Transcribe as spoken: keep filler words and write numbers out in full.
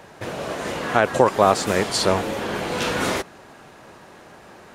I had pork last night, so